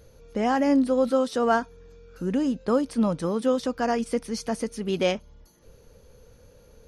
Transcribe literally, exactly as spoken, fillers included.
フェアレン醸造所は古いドイツの醸造所から移設した設備で、